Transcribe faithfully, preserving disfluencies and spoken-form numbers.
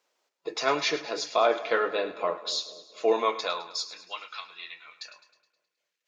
The township has five caravan parks, four motels, and one accommodating hotel.